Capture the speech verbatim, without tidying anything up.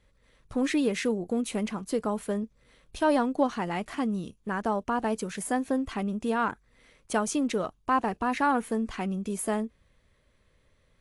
同时也是武功全场最高分。漂洋过海来看你拿到八百九十三分，排名第二；侥幸者八百八十二分，排名第三。